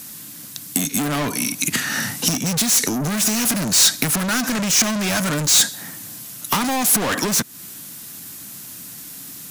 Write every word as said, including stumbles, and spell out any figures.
you know, you, you just, where's the evidence? If we're not going to be shown the evidence, I'm all for it. Listen,